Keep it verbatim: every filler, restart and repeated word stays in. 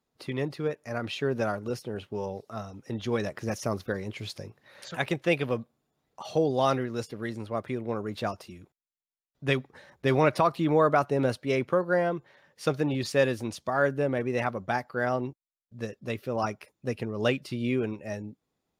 tune into it, and I'm sure that our listeners will um, enjoy that because that sounds very interesting. So, I can think of a whole laundry list of reasons why people want to reach out to you. They they want to talk to you more about the M S B A program. Something you said has inspired them. Maybe they have a background that they feel like they can relate to you and and